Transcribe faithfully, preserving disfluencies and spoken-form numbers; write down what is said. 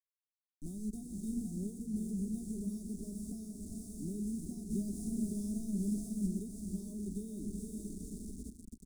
मंगल दिन भोर में हुनक वागदत्ता मेलिसा जैक्सन द्वारा हुनका मृत पाओल गेल।